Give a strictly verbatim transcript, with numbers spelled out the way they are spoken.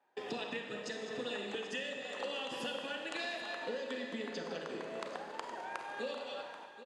ਤੁਹਾਡੇ ਬੱਚਿਆਂ ਨੂੰ ਪੜ੍ਹਾਈ ਮਿਲ ਜੇ, ਉਹ ਅਫਸਰ ਬਣ ਗਏ, ਉਹ ਗਰੀਬੀ ਚੱਕਣਗੇ।